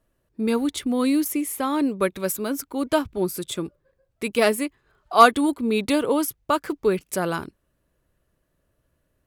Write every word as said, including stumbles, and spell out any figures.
مےٚ وچھ مویوٗسی سان بٔٹوس منٛز کوتاہ پونسہٕ چھُم تکیاز آٹوٗہُک میٹر اوس پکھٕ پٲٹھۍ ژلان۔